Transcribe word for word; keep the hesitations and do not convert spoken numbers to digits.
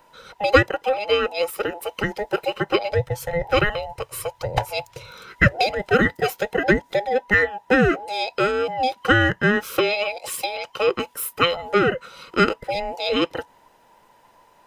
non è proprio l'idea di essere inzeppato perché i capelli dopo sono veramente setosi. Ebbene, per questo prodotto due pompe di eh, Nicka eh, Fair Silk Extender, eh, quindi è